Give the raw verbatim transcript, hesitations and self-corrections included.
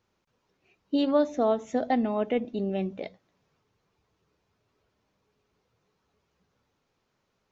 He was also a noted inventor.